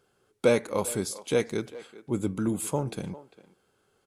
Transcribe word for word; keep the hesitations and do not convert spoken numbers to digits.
Back of his jacket with a blue fountain.